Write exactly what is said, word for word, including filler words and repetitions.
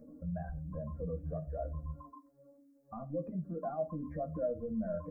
the massive bin for those truck drivers. I'm looking for out for the truck drivers in America.